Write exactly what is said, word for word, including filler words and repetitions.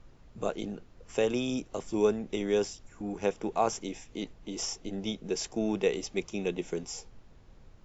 but in fairly affluent areas you have to ask if IT is indeed the school that is making the difference